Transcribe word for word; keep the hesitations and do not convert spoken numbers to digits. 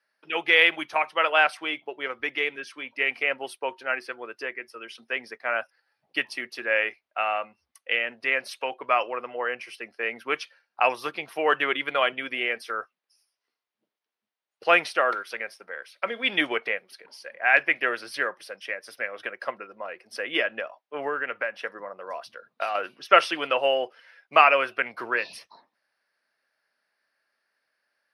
No game. We talked about it last week, but we have a big game this week. Dan Campbell spoke to ninety-seven with a ticket, so there's some things to kind of get to today. Um, and Dan spoke about one of the more interesting things, which I was looking forward to it, even though I knew the answer. Playing starters against the Bears. I mean, we knew what Dan was going to say. I think there was a zero percent chance this man was going to come to the mic and say, yeah, no, we're going to bench everyone on the roster, uh, especially when the whole motto has been grit.